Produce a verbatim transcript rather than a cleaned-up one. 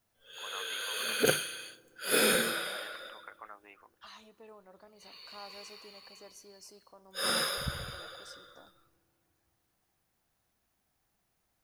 con audífonos. Toca con audífonos. Ay, pero uno organizar casa, eso tiene que ser sí o sí con un bafle, con alguna cosita.